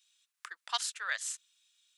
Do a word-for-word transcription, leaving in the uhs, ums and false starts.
Preposterous.